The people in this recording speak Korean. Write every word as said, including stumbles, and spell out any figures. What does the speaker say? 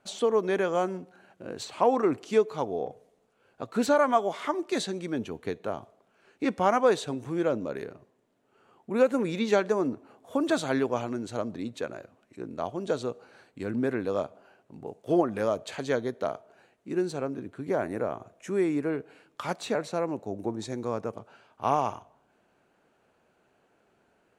닷소로 내려간 사울을 기억하고 그 사람하고 함께 섬기면 좋겠다. 이게 바나바의 성품이란 말이에요. 우리 같으면 일이 잘 되면 혼자서 하려고 하는 사람들이 있잖아요. 이건 나 혼자서 열매를 내가 뭐 공을 내가 차지하겠다. 이런 사람들이 그게 아니라 주의 일을 같이 할 사람을 곰곰이 생각하다가 아,